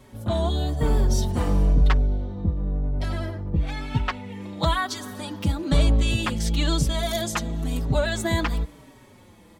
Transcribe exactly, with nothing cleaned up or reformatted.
Why'd you think I made the excuses to make words that like